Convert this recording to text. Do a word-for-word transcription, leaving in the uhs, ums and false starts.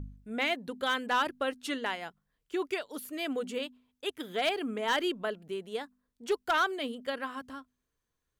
मैं दुकानदार पर चिल्लाया क्योंकि उसने मुझे एक गैर मेयारी बल्ब दे दिया जो काम नहीं कर रहा था।